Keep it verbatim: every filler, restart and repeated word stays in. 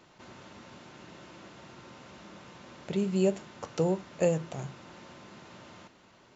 привет кто это